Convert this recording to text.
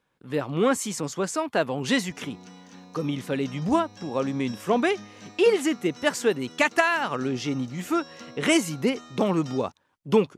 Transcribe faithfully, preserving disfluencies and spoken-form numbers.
vers moins six cent soixante avant Jésus-Christ. Comme il fallait du bois pour allumer une flambée, ils étaient persuadés qu'Attar, le génie du feu, résidait dans le bois. Donc